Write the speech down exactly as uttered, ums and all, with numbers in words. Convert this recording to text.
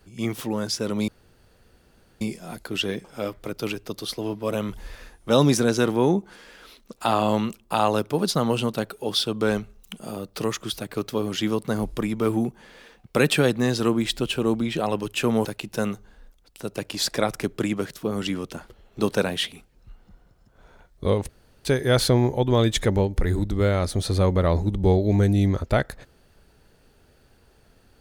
influencermi, akože, pretože toto slovo berem veľmi s rezervou. A, ale povedz nám možno tak o sebe trošku z takého tvojho životného príbehu. Prečo aj dnes robíš to, čo robíš, alebo čo môže taký ten taký v skratke príbeh tvojho života doterajší? No, ja som od malička bol pri hudbe a som sa zaoberal hudbou, umením a tak.